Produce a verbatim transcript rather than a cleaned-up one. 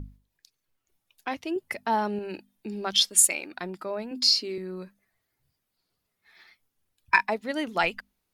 I think um, much the same. I'm going to. I, I really like